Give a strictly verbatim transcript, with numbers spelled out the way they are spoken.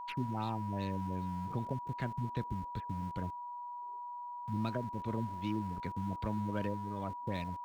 Si va, ehm, con qualche cantante pop sempre. Magari proprio Rosville che promuovere una nuova scena.